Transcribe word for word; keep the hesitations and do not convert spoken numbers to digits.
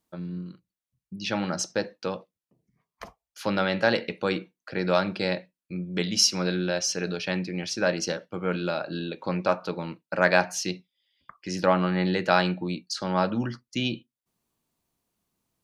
um, diciamo un aspetto fondamentale e poi credo anche bellissimo dell'essere docenti universitari sia proprio il, il contatto con ragazzi che si trovano nell'età in cui sono adulti